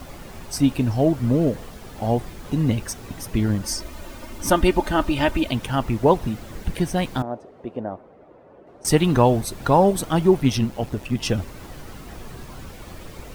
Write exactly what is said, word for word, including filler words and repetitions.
so you can hold more of the next experience. Some people can't be happy and can't be wealthy because they aren't big enough. Setting goals. Goals are your vision of the future.